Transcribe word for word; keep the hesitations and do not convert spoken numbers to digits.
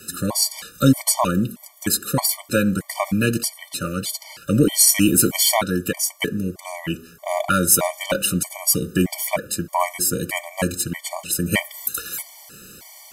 cross. Over time, this cross would then become negatively charged, and what you see is that the shadow gets a bit more blurry uh, as uh, the electrons are sort of being deflected by this, uh, again, a negatively charged thing here.